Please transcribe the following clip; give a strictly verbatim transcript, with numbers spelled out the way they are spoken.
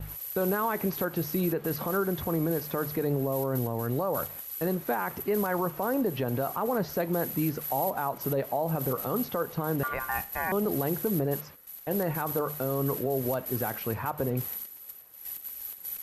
So now I can start to see that this one hundred twenty minutes starts getting lower and lower and lower. And in fact, in my refined agenda, I want to segment these all out so they all have their own start time, they have their own length of minutes, and they have their own, well, what is actually happening.